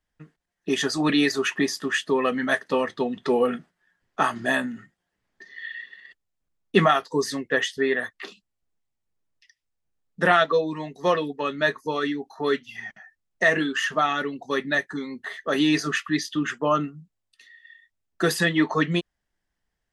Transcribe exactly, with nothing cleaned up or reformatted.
és az Úr Jézus Krisztustól, a mi megtartónktól. Amen. Imádkozzunk, testvérek! Drága Úrunk, valóban megvalljuk, hogy erős várunk vagy nekünk a Jézus Krisztusban. Köszönjük, hogy mi